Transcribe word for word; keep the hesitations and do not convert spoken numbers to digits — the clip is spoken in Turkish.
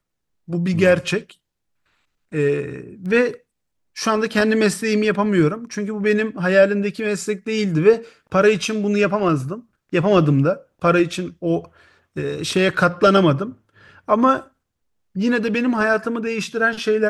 Bu bir Hı. gerçek. Ee, ve şu anda kendi mesleğimi yapamıyorum. Çünkü bu benim hayalimdeki meslek değildi ve para için bunu yapamazdım. Yapamadım da. Para için o e, şeye katlanamadım. Ama yine de benim hayatımı değiştiren şeyler